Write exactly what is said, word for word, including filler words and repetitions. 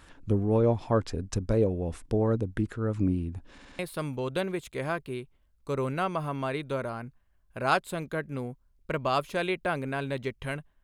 The royal-hearted to Beowulf bore the beaker of mead. ਨੇ ਸੰਬੋਧਨ ਵਿੱਚ ਕਿਹਾ ਕਿ ਕੋਰੋਨਾ ਮਹਾਮਾਰੀ ਦੌਰਾਨ ਰਾਜ ਸੰਕਟ ਨੂੰ ਪ੍ਰਭਾਵਸ਼ਾਲੀ ਢੰਗ ਨਾਲ ਨਜਿੱਠਣ